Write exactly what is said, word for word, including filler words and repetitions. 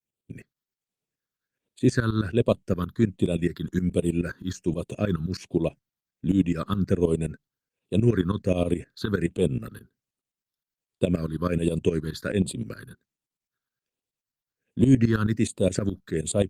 Sisällä lepattavan kynttiläliekin ympärillä istuvat Aino Muskula, Lydia Anteroinen ja nuori notaari Severi Pennanen. Tämä oli vainajan toiveista ensimmäinen. Lydia nitistää savukkeen